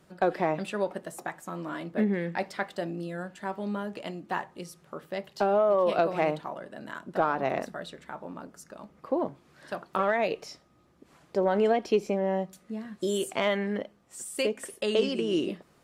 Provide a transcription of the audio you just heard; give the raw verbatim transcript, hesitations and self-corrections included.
Okay. I'm sure we'll put the specs online, but mm-hmm. I tucked a mirror travel mug, and that is perfect. Oh, you can't okay. go any taller than that. Though, Got it. As far as your travel mugs go. Cool. So. All right. DeLonghi Latissima. Yes. E N six eighty.